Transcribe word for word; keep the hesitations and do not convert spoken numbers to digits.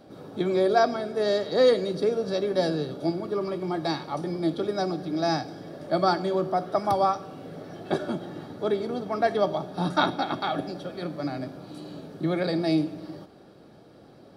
இவங்க எல்லாமே வந்து ஏய் நீ செய்கிறது சரி கிடையாது, உன் மூஞ்சில் முளைக்க மாட்டேன் அப்படின்னு நீ சொல்லியிருந்தாங்கன்னு வச்சுங்களேன், ஏப்பா நீ ஒரு பத்தம்மா வா, ஒரு இருபது பொண்டாட்டி வாப்பா அப்படின்னு சொல்லியிருப்பேன் நான். இவர்கள் என்னை